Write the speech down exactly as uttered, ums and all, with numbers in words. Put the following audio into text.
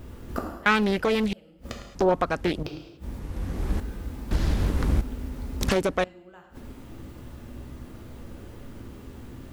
ด้านนี้ก็ยังเห็นตัวปกติใครจะไปรู้ล่ะ